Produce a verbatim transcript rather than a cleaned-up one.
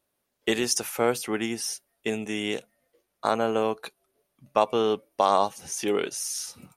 It is the first release in the Analogue Bubble Bath series.